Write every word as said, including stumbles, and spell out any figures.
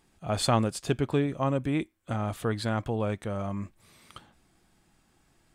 a sound that's typically on a beat. Uh, for example, like um,